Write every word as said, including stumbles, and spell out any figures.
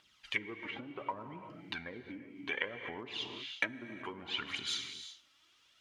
They represent the Army, the Navy, the Air Force, and the Diplomatic Services.